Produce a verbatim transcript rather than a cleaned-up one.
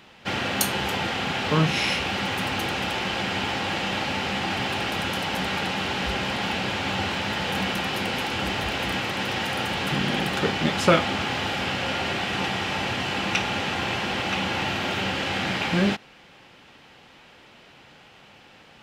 Push. And quick mix up. Okay.